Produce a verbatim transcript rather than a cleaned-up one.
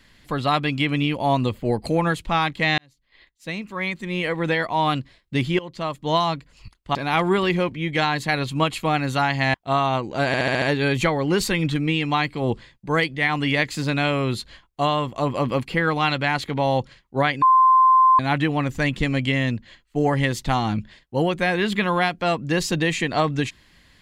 As I've been giving you on the Four Corners podcast. Same for Anthony over there on the Heel Tough blog. And I really hope you guys had as much fun as I had uh, as y'all were listening to me and Michael break down the X's and O's of, of, of Carolina basketball right now. And I do want to thank him again for his time. Well, with that, it is going to wrap up this edition of the show.